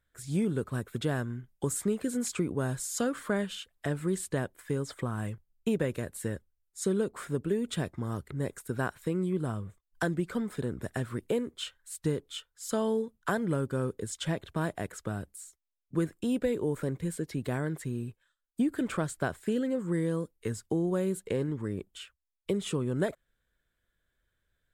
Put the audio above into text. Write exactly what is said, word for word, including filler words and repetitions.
You look like the gem. Or sneakers and streetwear so fresh, every step feels fly. eBay gets it. So look for the blue check mark next to that thing you love. And be confident that every inch, stitch, sole, and logo is checked by experts. With eBay Authenticity Guarantee, you can trust that feeling of real is always in reach. Ensure your next